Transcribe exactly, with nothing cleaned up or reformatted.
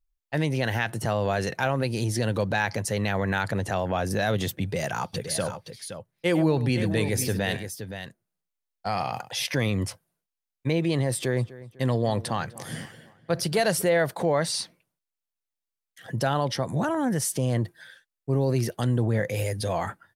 I think they're going to have to televise it. I don't think he's going to go back and say, now we're not going to televise it. That would just be bad optics. Bad so, optics. so it, it will be the biggest be event, the biggest event uh, streamed, maybe in history, in a long time. But to get us there, of course, Donald Trump. Well, I don't understand what all these underwear ads are.